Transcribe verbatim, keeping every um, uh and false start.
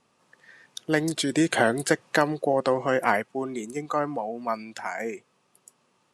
拎住啲強積金過到去捱半年應該冇問題